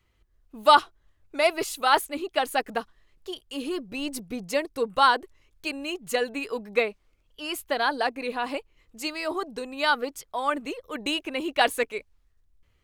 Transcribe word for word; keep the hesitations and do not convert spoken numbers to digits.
ਵਾਹ! ਮੈਂ ਵਿਸ਼ਵਾਸ ਨਹੀਂ ਕਰ ਸਕਦਾ ਕੀ ਇਹ ਬੀਜ ਬੀਜਣ ਤੋਂ ਬਾਅਦ ਕਿੰਨੀ ਜਲਦੀ ਉੱਗ ਗਏ। ਇਸ ਤਰ੍ਹਾਂ ਲੱਗ ਰਿਹਾ ਹੈ ਜਿਵੇਂ ਉਹ ਦੁਨੀਆ ਵਿੱਚ ਆਉਣ ਦੀ ਉਡੀਕ ਨਹੀਂ ਕਰ ਸਕੇ!